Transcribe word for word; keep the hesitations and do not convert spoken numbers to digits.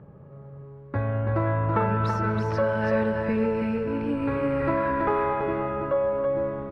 I'm so tired of being